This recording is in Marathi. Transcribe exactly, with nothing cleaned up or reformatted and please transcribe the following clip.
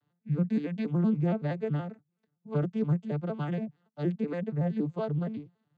युटिलिटी म्हणून घ्या वॅगन आर. वरती म्हटल्याप्रमाणे अल्टिमेट व्हॅल्यू फॉर मनी